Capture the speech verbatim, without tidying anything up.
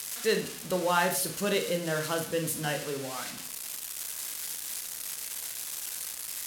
instructed the wives to put it in their husband's nightly wine.